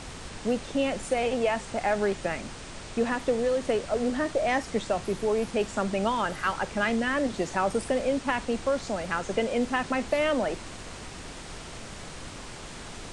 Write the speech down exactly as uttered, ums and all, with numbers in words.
We can't say yes to everything. You have to really say, oh, you have to ask yourself before you take something on, how can I manage this? How's this going to impact me personally? How's it going to impact my family?